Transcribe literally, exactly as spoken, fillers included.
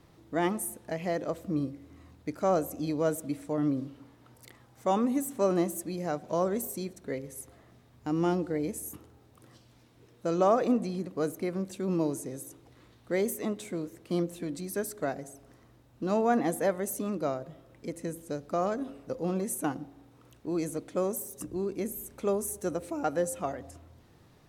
ranks ahead of me, because he was before me. From his fullness we have all received grace among grace. The law indeed was given through Moses. Grace and truth came through Jesus Christ. No one has ever seen God. It is the God, the only Son, who is, a close, who is close to the Father's heart.